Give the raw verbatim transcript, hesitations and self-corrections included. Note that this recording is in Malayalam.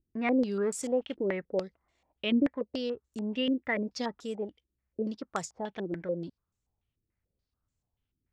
ഞാൻ യു എസിലേക്ക് പോയപ്പോൾ എൻ്റെ കുട്ടിയെ ഇന്ത്യയിൽ തനിച്ചാക്കിയതിൽ എനിക്ക് പശ്ചാത്താപം തോന്നി.